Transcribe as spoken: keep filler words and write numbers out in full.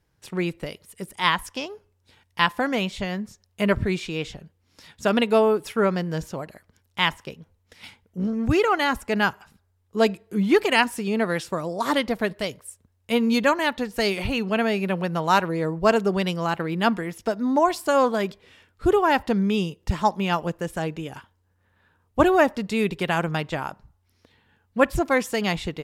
three things. It's asking, affirmations, and appreciation. So I'm going to go through them in this order. Asking. We don't ask enough. Like, you can ask the universe for a lot of different things. And you don't have to say, hey, when am I going to win the lottery? Or what are the winning lottery numbers? But more so like, who do I have to meet to help me out with this idea? What do I have to do to get out of my job? What's the first thing I should do?